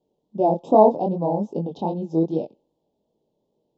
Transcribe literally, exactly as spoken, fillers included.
There are twelve animals in the Chinese zodiac.